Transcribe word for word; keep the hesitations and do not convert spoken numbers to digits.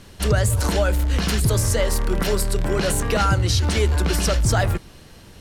Du hast Rolf, du bist doch selbstbewusst, obwohl das gar nicht geht. Du bist verzweifelt.